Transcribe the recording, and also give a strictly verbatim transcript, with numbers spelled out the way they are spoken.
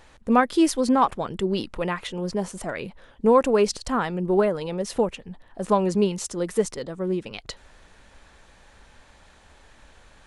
The Marquise was not one to weep when action was necessary, nor to waste time in bewailing a misfortune, as long as means still existed of relieving it.